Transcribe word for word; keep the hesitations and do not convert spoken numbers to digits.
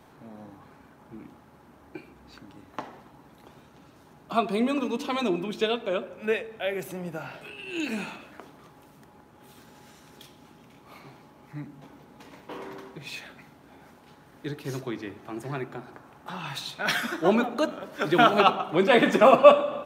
어, 음, 신기해. 한 백 명 정도 참여하는 운동 시작할까요? 네, 알겠습니다. 이렇게 해놓고 이제 방송하니까 아씨 웜업 끝! 이제 웜업 뭔지 알겠죠?